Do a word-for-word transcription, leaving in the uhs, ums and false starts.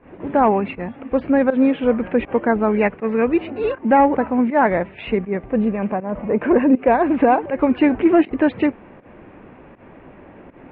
Udało się. Po prostu najważniejsze, żeby ktoś pokazał, jak to zrobić i dał taką wiarę w siebie. Podziwiam pana tutaj, Koralika, za taką cierpliwość i też cierpliwość.